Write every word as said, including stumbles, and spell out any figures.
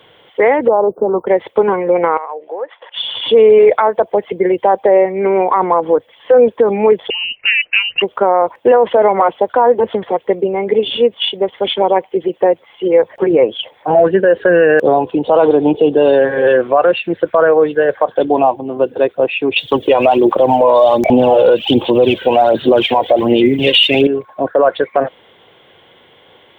deoarece lucrez până în luna august și altă posibilitate nu am avut. Sunt mulți pentru că le ofer o masă caldă, sunt foarte bine îngrijiți și desfășoară activități cu ei. Am auzit despre înființarea grădiniței de vară și mi se pare o idee foarte bună, având în vedere că și eu și soția mea lucrăm în timpul verii până la jumătatea lunii iunie și în felul acesta